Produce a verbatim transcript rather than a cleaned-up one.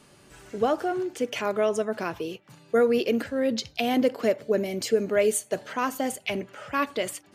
Welcome to Cowgirls Over Coffee, where we encourage and equip women to embrace the process and practice